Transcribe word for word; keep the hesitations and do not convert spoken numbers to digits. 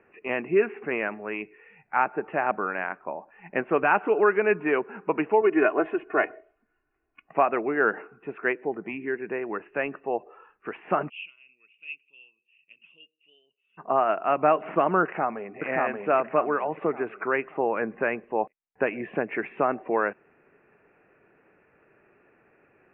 and his family at the tabernacle. And so that's what we're going to do. But before we do that, let's just pray. Father, we're just grateful to be here today. We're thankful for sunshine. Uh, about summer coming, and uh, but we're also just grateful and thankful that you sent your Son for us.